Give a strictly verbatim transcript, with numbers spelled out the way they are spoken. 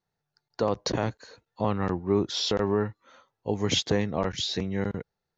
The attack on our root server overstayed our senior